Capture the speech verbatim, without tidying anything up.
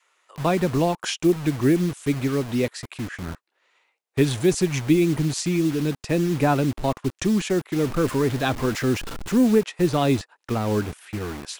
By the block stood the grim figure of the executioner, his visage being concealed in a ten-gallon pot with two circular perforated apertures through which his eyes glowered furiously.